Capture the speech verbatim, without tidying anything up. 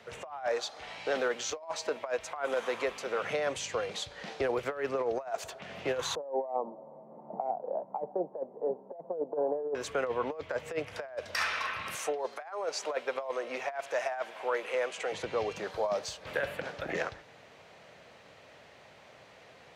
their thighs, then they're exhausted by the time that they get to their hamstrings, you know, with very little left. You know, so um, uh, I think that it's definitely been an area that's been overlooked. I think that for balanced leg development, you have to have great hamstrings to go with your quads. Definitely. Yeah.